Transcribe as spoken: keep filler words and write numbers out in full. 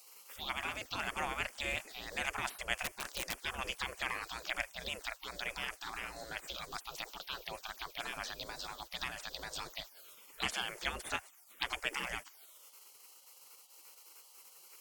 la vittoria proprio perché eh, nelle prossime tre partite parlo di campionato, anche perché l'Inter quanto riguarda avrà un filo abbastanza importante oltre al campionato, c'è di mezzo la Coppa Italia, c'è di mezzo anche la Champions. La Coppa Italia